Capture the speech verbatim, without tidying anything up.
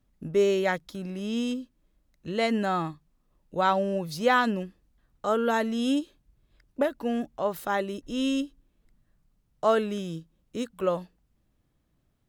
Be yakili lena wawuvyanu oluali kpekun ofali i oli iklo